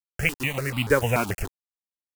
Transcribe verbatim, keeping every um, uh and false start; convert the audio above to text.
Pink, let me be devil's advocate.